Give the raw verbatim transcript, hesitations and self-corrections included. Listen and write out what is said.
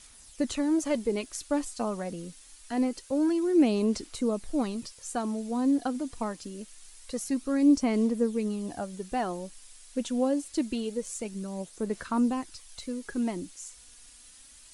The terms had been expressed already, and it only remained to appoint some one of the party to superintend the ringing of the bell, which was to be the signal for the combat to commence.